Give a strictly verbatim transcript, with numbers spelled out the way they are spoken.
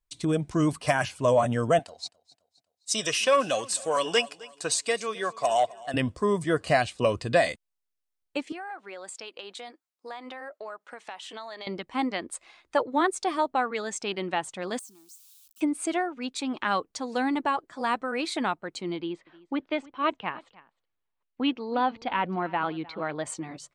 to improve cash flow on your rentals. See the show notes for a link to schedule your call and improve your cash flow today. If you're a real estate agent, lender, or professional in independence that wants to help our real estate investor listeners, consider reaching out to learn about collaboration opportunities with this podcast. We'd love to add more value to our listeners.